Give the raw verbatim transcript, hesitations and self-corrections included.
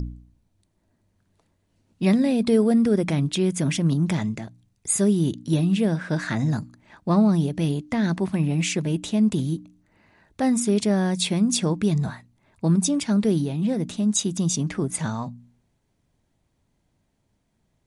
人类对温度的感知总是敏感的，所以炎热和寒冷往往也被大部分人视为天敌。伴随着全球变暖，我们经常对炎热的天气进行吐槽。